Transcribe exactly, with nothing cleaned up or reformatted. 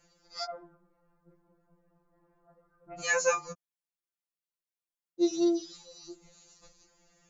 Меня зовут